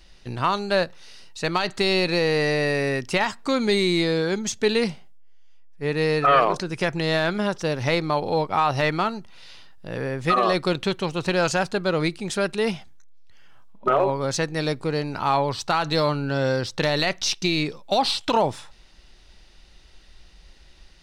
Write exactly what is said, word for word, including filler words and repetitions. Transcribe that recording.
Hann sem mætir uh, Tékkum í uh, umspili fyrir úrslitakeppni í E M, þetta er heima og að heiman, uh, fyrirleikurinn tuttugasta og þriðja september á Víkingsvelli Já. og seinnileikurinn á stadion uh, Strelecki Ostrov